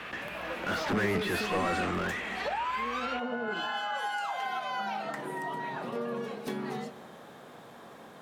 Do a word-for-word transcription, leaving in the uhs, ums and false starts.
Остановите слова за мной.